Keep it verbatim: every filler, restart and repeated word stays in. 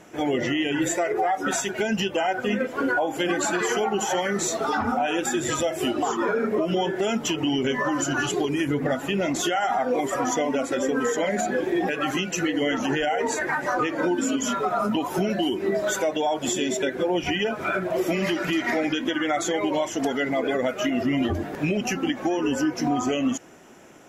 Tecnologia e startups se candidatem a oferecer soluções a esses desafios. O montante do recurso disponível para financiar a construção dessas soluções é de vinte milhões de reais, recursos do Fundo Estadual de Ciência e Tecnologia, fundo que, com determinação do nosso governador Ratinho Júnior, multiplicou nos últimos anos